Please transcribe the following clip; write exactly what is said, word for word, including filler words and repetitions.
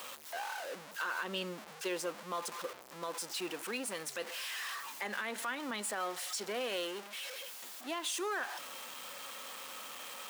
Uh, I mean, there's a multiple multitude of reasons, but, and I find myself today, yeah, sure.